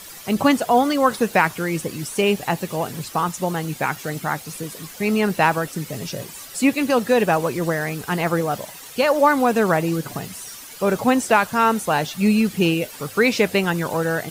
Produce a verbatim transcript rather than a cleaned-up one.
And Quince only works with factories that use safe, ethical, and responsible manufacturing practices and premium fabrics and finishes. So you can feel good about what you're wearing on every level. Get warm weather ready with Quince. Go to quince.com slash UUP for free shipping on your order.